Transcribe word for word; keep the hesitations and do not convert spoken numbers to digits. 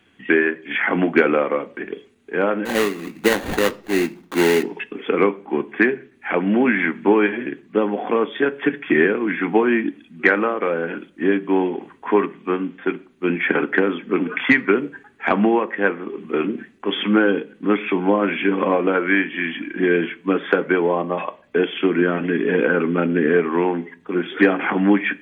بشحمو جلارة به يعني ده تطيقو سرقوتي حموج بوي ديمقراطية تركيا وجبوي جلارة يجو كرد بن ترك بن شركاز بن كيبن حموك بن قسمة مسلمان علوي مذهبي وانا السورياني ارمني الروم كريستيان حموج